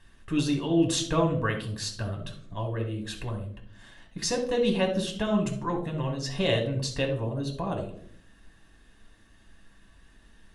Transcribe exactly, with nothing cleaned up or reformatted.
'Twas the old stone-breaking stunt, already explained, except that he had the stones broken on his head instead of on his body.